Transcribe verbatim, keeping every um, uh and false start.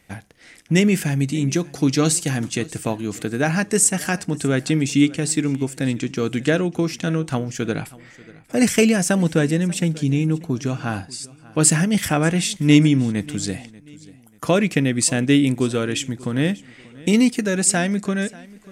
کرد. نمیفهمیدی اینجا کجاست که همچین اتفاقی افتاده. در حد سه خط متوجه میشی یک کسی رو میگفتن اینجا جادوگر رو کشتن و تموم شده رفت، ولی خیلی اصلا متوجه نمیشن گینه اینو کجا هست. واسه همین خبرش نمیمونه تو ذهن. کاری که نویسنده این گزارش میکنه اینه که داره سعی میکنه